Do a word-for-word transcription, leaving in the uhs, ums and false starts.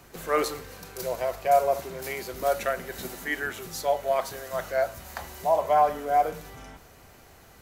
Frozen. We don't have cattle up to their knees in mud trying to get to the feeders or the salt blocks, anything like that. A lot of value added.